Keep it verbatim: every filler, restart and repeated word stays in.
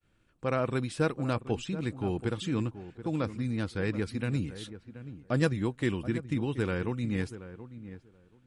para revisar una posible cooperación con las líneas aéreas iraníes. Añadió que los directivos de la aerolínea